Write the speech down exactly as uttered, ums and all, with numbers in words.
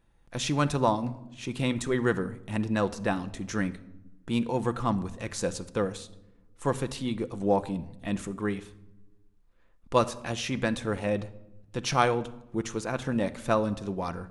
As she went along, she came to a river and knelt down to drink, being overcome with excess of thirst, for fatigue of walking and for grief. But as she bent her head, the child which was at her neck fell into the water,